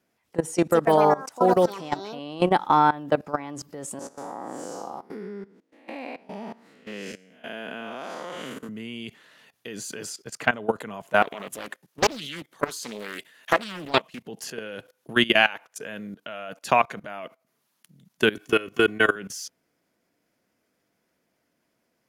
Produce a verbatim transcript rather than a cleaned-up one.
the Super Bowl total campaign on the brand's business. For me, is is it's kind of working off that one. It's like, what do you personally, how do you want people to react and uh, talk about the, the the nerds?